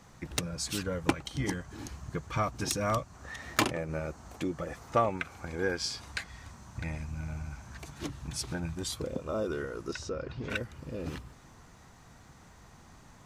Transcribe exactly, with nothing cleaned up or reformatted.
Put a screwdriver like here, you could pop this out and uh, do it by thumb like this, and, uh, and spin it this way on either this side here, and